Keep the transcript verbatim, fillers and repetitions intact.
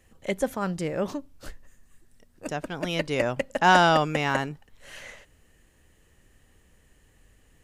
It's a fondue. Definitely a do. Oh, man.